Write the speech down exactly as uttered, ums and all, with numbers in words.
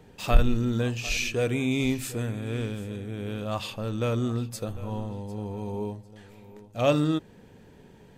حل الشريف أحللته